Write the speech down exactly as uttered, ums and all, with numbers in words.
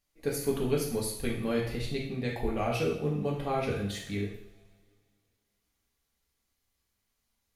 des Futurismus bringt neue Techniken der Collage und Montage ins Spiel.